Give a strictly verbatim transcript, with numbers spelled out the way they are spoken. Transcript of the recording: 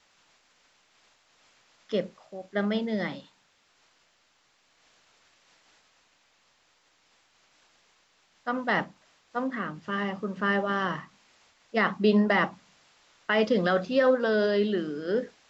เก็บครบแล้วไม่เหนื่อยต้องแบบต้องถามฝ้ายคุณฝ้ายว่า อยากบินแบบไปถึงเราเที่ยวเลยหรือ